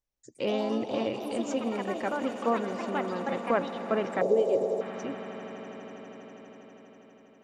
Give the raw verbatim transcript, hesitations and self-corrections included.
El, eh, el signo es de Capricornio, si no mal recuerdo, por el carnero, ¿sí?